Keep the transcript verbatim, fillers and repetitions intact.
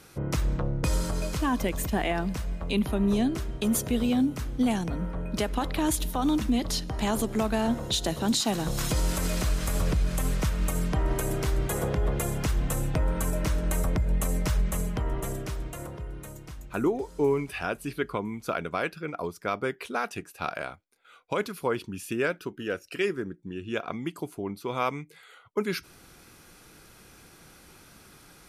Klartext H R. Informieren, inspirieren, lernen. Der Podcast von und mit Perso-Blogger Stefan Scheller. Hallo und herzlich willkommen zu einer weiteren Ausgabe Klartext H R. Heute freue ich mich sehr, Tobias Greve mit mir hier am Mikrofon zu haben und wir sprechen